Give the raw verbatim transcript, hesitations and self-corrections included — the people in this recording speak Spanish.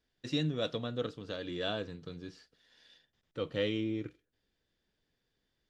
creciendo y va tomando responsabilidades, entonces toca ir